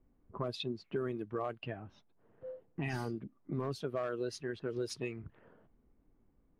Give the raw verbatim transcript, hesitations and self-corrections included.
questions during the broadcast. And most of our listeners are listening